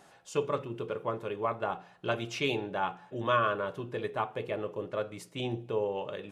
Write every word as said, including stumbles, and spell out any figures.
soprattutto per quanto riguarda la vicenda umana, tutte le tappe che hanno contraddistinto il